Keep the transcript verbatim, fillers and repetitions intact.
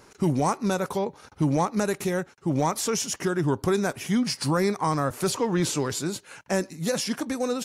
who want medical, who want Medicare, who want Social Security, who are putting that huge drain on our fiscal resources. And yes, you could be one of those